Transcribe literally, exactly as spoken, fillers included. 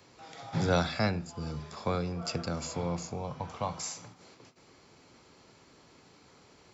The hand pointed for four o'clock.